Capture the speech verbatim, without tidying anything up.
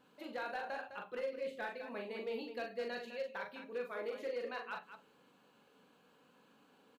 ज्यादातर अप्रैल के स्टार्टिंग महीने में ही कर देना चाहिए ताकि पूरे फाइनेंशियल ईयर में आप